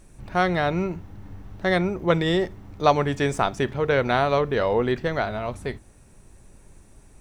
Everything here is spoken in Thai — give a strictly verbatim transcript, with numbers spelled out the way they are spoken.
ถ้างั้นถ้างั้นวันนี้เราโมดิจินสามสิบเท่าเดิมนะแล้วเดี๋ยวลิเธียมกับอนาล็อกซิก